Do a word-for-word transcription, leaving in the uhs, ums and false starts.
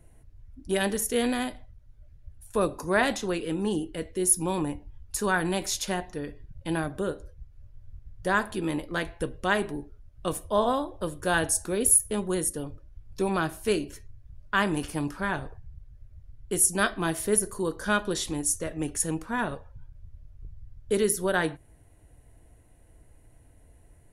You understand that? For graduating me at this moment to our next chapter in our book, documented like the Bible of all of God's grace and wisdom through my faith, I make him proud. It's not my physical accomplishments that makes him proud. It is what I